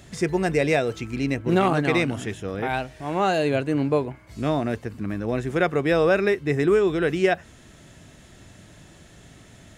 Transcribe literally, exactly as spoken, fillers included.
se pongan de aliados, chiquilines, porque no, no, no queremos no. eso. ¿eh? A ver, vamos a divertirnos un poco. No, no, este es tremendo. Bueno, si fuera apropiado verle, desde luego que lo haría.